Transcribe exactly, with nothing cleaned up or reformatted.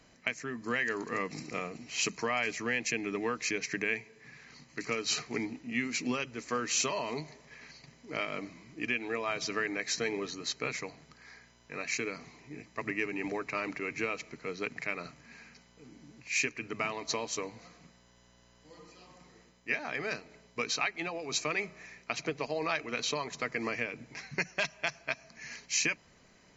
I threw Greg a, a, a surprise wrench into the works yesterday because when you led the first song, uh, you didn't realize the very next thing was the special. And I should have probably given you more time to adjust because that kind of shifted the balance also. Yeah, amen. But I, you know what was funny? I spent the whole night with that song stuck in my head. Ship